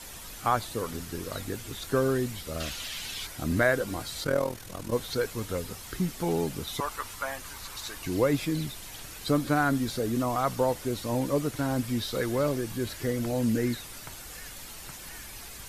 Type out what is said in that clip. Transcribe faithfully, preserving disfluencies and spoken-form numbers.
I certainly do. I get discouraged. I, I'm mad at myself. I'm upset with other people, the circumstances, the situations. Sometimes you say, you know, I brought this on. Other times you say, well, it just came on me.